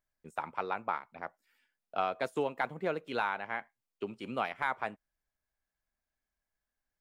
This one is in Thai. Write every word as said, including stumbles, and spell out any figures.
ถึง สามพัน ล้านบาทนะครับเอ่อกระทรวงการท่องเที่ยวและกีฬานะฮะจุ๋มจิ๋มหน่อย ห้าพัน